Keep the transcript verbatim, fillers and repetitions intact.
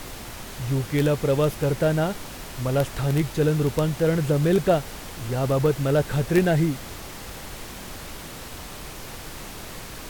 यूकेला प्रवास करताना मला स्थानिक चलन रूपांतरण जमेल का याबाबत मला खात्री नाही.